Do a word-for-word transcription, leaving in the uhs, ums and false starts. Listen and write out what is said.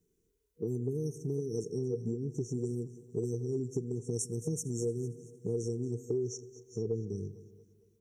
آنها خمری از آب بیرون کشیدند و در حالی که نفس نفس می‌زدند بر زمین خشک خواباندند.